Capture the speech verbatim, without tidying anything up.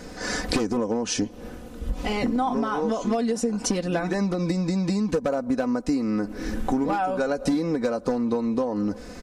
Che tu la conosci? Eh, no, non ma vo- voglio sentirla. Din din din din te per abitam matin, culumitu wow. Galatin, Galaton don don.